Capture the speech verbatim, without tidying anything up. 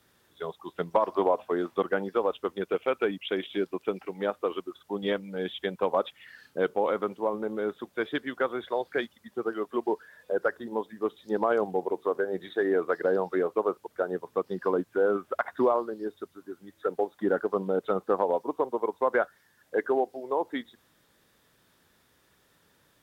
W związku z tym bardzo łatwo jest zorganizować pewnie tę fetę i przejście do centrum miasta, żeby wspólnie świętować. Po ewentualnym sukcesie piłkarze Śląska i kibice tego klubu takiej możliwości nie mają, bo wrocławianie dzisiaj zagrają wyjazdowe spotkanie w ostatniej kolejce z aktualnym jeszcze przecież mistrzem Polski Rakowem Częstochowa. Wrócą do Wrocławia koło północy i